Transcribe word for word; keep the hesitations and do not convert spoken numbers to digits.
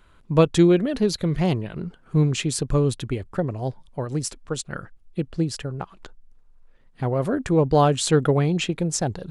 But to admit his companion, whom she supposed to be a criminal, or at least a prisoner, it pleased her not. However, to oblige Sir Gawain she consented,